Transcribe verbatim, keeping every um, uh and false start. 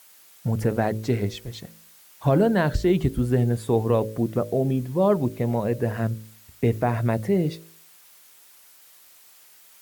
متوجهش بشه. حالا نقشه‌ای که تو ذهن سهراب بود و امیدوار بود که مائده هم بفهمتش